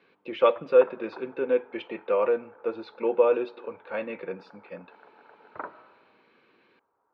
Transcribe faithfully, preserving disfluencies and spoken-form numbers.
Die Schattenseite des Internet besteht darin, dass es global ist und keine Grenzen kennt.